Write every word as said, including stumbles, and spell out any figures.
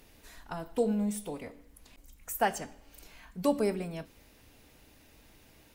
э, томную историю. Кстати, до появления